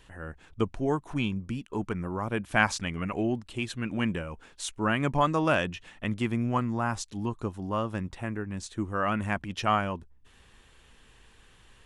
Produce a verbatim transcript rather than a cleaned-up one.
her, the poor queen beat open the rotted fastening of an old casement window, sprang upon the ledge, and giving one last look of love and tenderness to her unhappy child,